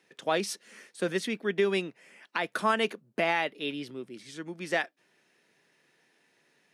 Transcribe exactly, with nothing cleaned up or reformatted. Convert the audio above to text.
twice. So this week we're doing iconic bad eighties movies. These are movies that